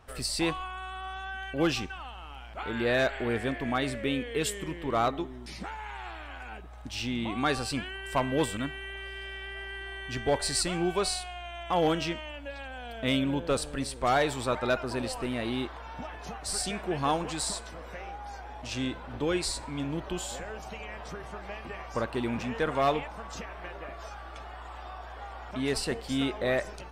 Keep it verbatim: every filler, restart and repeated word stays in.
U F C hoje ele é o evento mais bem estruturado, de mais assim famoso, né, de boxe sem luvas, aonde em lutas principais os atletas eles têm aí cinco rounds de dois minutos por aquele um de intervalo. E esse aqui é